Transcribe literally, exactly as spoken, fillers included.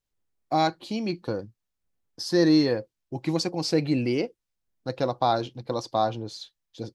A química seria o que você consegue ler naquela página, naquelas páginas